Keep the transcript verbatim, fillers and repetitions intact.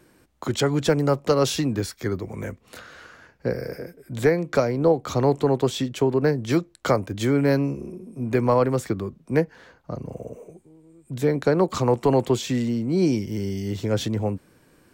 ぐちゃぐちゃになったらしいんですけれどもね、えー、前回のカノトの年、ちょうどねじゅっかんってじゅうねんで回りますけどね、あの前回のカノトの年に東日本